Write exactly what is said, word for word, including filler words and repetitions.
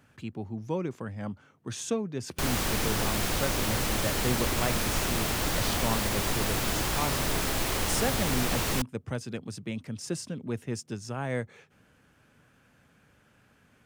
people who voted for him were so displeased with Obama's presidency that they would like to see as strong of a pivot as possible. Secondly, I think the president was being consistent with his desire